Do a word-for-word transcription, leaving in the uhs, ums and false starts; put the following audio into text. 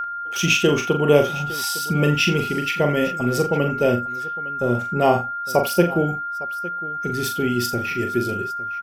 Příště už to bude s menšími chybičkami a nezapomeňte, na Substacku existují starší epizody.